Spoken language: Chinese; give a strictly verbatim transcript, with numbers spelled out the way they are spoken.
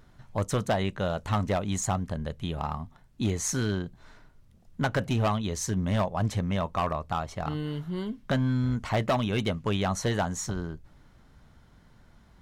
我住在一个汤叫一三等的地方，也是那个地方也是没有完全没有高楼大厦，嗯哼，跟台东有一点不一样，虽然是